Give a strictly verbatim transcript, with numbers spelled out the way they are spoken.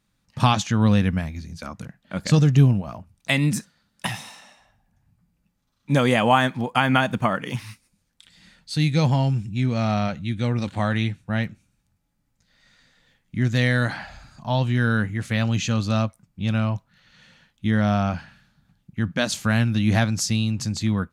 posture related magazines out there. Okay. So they're doing well. And no, yeah, well, I'm, I'm at the party. So you go home, you, uh, you go to the party, right? You're there. All of your, your family shows up, you know, your, uh, your best friend that you haven't seen since you were